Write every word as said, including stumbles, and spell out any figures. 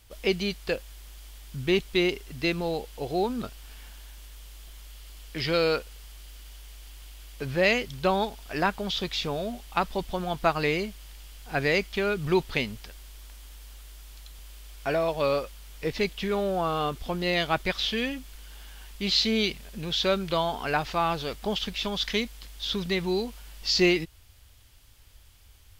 Edit B P Demo Room, je vais dans la construction à proprement parler avec Blueprint. Alors euh, effectuons un premier aperçu. Ici nous sommes dans la phase construction script. Souvenez-vous, c'est